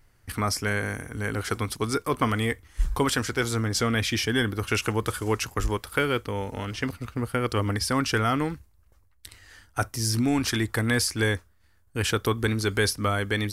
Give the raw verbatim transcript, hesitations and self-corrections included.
נכנס ל, ל, לרשתות נוספות. זה, עוד פעם, אני, כל מה שאני משתף זה מניסיון האישי שלי, אני בטוח שיש חברות אחרות שחושבות אחרת, או, או אנשים אחרים אחרת, אבל בניסיון שלנו, התזמון של להיכנס לרשתות, בין אם זה Best Buy, בין אם